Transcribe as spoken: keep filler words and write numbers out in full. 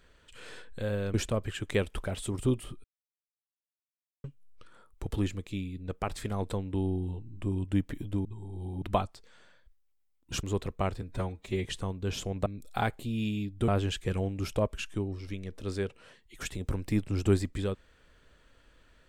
Uh, os tópicos que eu quero tocar sobretudo, populismo aqui na parte final então do, do, do, do, do debate. Temos outra parte então que é a questão das sondagens. Há aqui duas sondagens que eram um dos tópicos que eu vos vinha trazer e que vos tinha prometido nos dois episódios.